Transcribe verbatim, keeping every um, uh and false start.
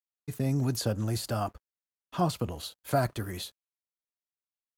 everything would suddenly stop. Hospitals, factories.